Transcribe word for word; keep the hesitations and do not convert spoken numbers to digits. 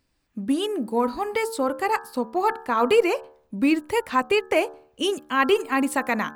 ᱵᱤᱱ ᱜᱚᱲᱦᱚᱱ ᱨᱮ ᱥᱚᱨᱠᱟᱨᱟᱜ ᱥᱚᱯᱚᱦᱚᱫ ᱠᱟᱹᱣᱰᱤ ᱨᱮ ᱵᱤᱨᱛᱷᱟᱹ ᱠᱷᱟᱹᱛᱤᱨ ᱛᱮ ᱤᱧ ᱟᱹᱰᱤᱧ ᱟᱹᱲᱤᱥ ᱟᱠᱟᱱᱟ ᱾